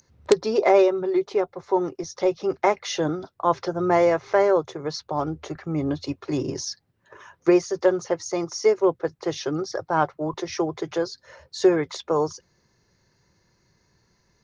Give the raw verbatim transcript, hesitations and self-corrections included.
The D A in Maluti-Apofung is taking action after the mayor failed to respond to community pleas. Residents have sent several petitions about water shortages, sewage spills,